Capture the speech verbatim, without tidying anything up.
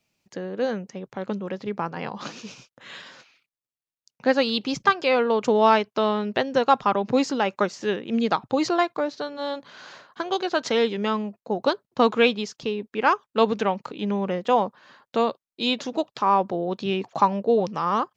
들은 되게 밝은 노래들이 많아요. 그래서 이 비슷한 계열로 좋아했던 밴드가 바로 보이스 라이크 걸스입니다. 보이스 라이크 걸스는 한국에서 제일 유명한 곡은 The Great Escape이랑 러브 드렁크 이 노래죠. 이 두 곡 다 뭐 어디 광고나